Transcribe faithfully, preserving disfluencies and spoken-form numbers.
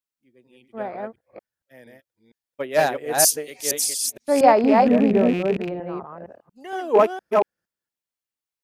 you can eat right. Right. And it, but yeah, it's it gets. So yeah, you really would be in an honest. No, I.